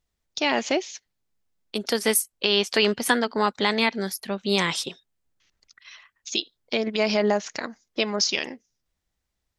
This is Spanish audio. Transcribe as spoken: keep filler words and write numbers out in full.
¿Qué haces? Entonces, eh, estoy empezando como a planear nuestro viaje. Sí, el viaje a Alaska. Qué emoción.